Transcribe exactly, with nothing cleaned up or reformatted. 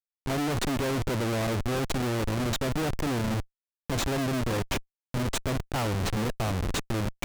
I'm not engaged otherwise, wall to wall, almost every afternoon, across London Bridge, and have spent hours in the arms to reach.